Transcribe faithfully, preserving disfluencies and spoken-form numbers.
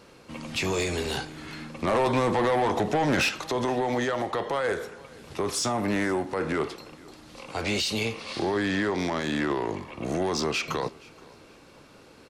Чего именно? Народную поговорку помнишь? Кто другому яму копает, тот сам в нее упадет. Объясни. Ой, ё-моё, во зашкал.